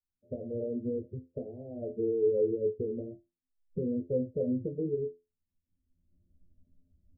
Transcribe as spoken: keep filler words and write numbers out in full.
tá morando em outro estado, aí vai ter uma, tem um canto muito bonito.